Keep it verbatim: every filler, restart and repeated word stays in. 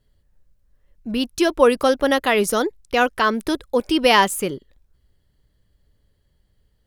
বিত্তীয় পৰিকল্পনাকাৰীজন তেওঁৰ কামটোত অতি বেয়া আছিল